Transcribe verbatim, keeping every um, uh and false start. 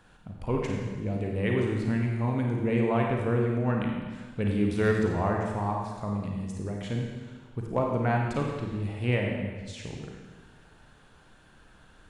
A poacher the other day was returning home in the grey light of early morning when he observed a large fox coming in his direction with what the man took to be a hare on his shoulder.